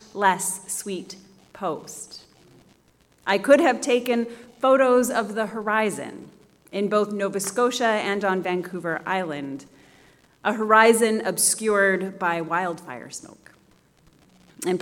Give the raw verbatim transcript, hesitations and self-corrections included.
less sweet post. I could have taken photos of the horizon in both Nova Scotia and on Vancouver Island, a horizon obscured by wildfire smoke.